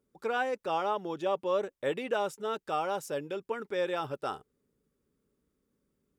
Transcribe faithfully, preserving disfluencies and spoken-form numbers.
છોકરાએ કાળા મોજા પર એડિડાસનાં કાળા સેન્ડલ પણ પહેર્યાં હતાં.